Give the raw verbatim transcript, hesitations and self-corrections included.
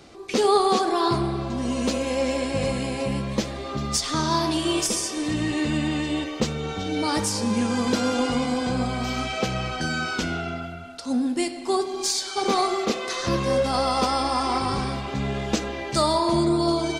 동백꽃처럼 타다가 떠오르지